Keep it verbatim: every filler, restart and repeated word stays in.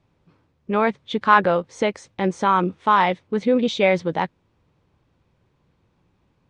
North, Chicago, six, and Psalm five, with whom he shares with Ek.